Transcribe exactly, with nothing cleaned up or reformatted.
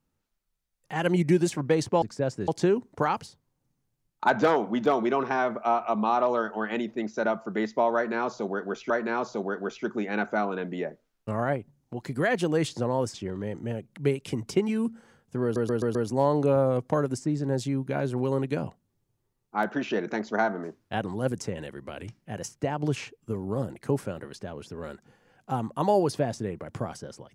Adam, you do this for baseball success this too? Props? I don't. We don't. We don't have a, a model or, or anything set up for baseball right now. So we're we're right now. So we're we're strictly N F L and N B A. All right. Well, congratulations on all this year, man. May, may it continue through as, as, as long uh, part of the season as you guys are willing to go. I appreciate it. Thanks for having me. Adam Levitan, everybody, at Establish the Run, co-founder of Establish the Run. Um, I'm always fascinated by process like